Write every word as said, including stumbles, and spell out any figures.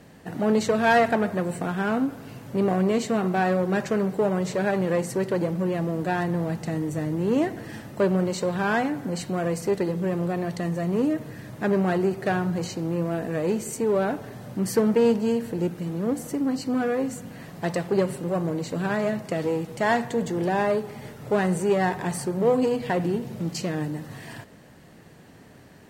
Maonyesho haya kama tunavyofahamu ni maonyesho ambayo matron mkuu wa maonyesho haya ni Rais wetu wa Jamhuri ya Muungano wa Tanzania. Kwa hiyo maonyesho haya Mheshimiwa Rais wetu wa Jamhuri ya Muungano wa Tanzania amemwalika Mheshimiwa Rais wa Msumbiji Filipe Nyusi. Mheshimiwa Rais atakuja kufungua maonyesho haya tarehe tatu Julai kuanzia asubuhi hadi mchana.